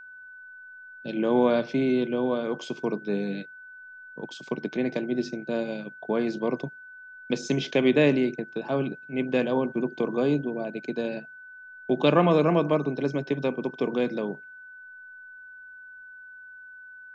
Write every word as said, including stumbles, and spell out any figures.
اللي هو في اللي هو اوكسفورد اوكسفورد كلينيكال ميديسين ده كويس برضه. بس مش كبداية ليك، انت تحاول نبدأ الأول بدكتور جايد وبعد كده. وكان رمض الرمض برضه انت لازم تبدأ بدكتور جايد لو